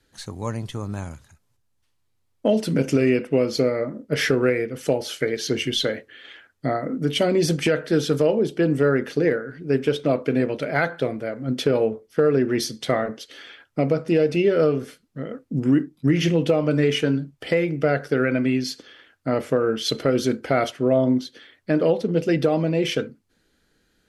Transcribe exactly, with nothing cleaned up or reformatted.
a warning to America? Ultimately, it was a, a charade, a false face, as you say. Uh, the Chinese objectives have always been very clear. They've just not been able to act on them until fairly recent times. Uh, but the idea of uh, re- regional domination, paying back their enemies uh, for supposed past wrongs, and ultimately domination.